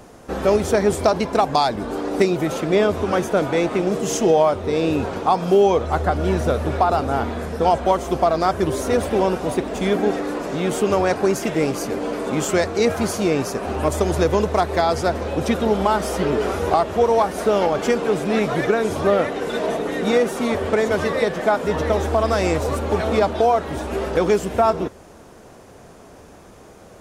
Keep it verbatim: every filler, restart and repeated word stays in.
Então isso é resultado de trabalho. Tem investimento, mas também tem muito suor, tem amor à camisa do Paraná. Então a Portos do Paraná pelo sexto ano consecutivo, e isso não é coincidência, isso é eficiência. Nós estamos levando para casa o título máximo, a coroação, a Champions League, o Grand Slam. E esse prêmio a gente quer dedicar, dedicar aos paranaenses, porque a Portos é o resultado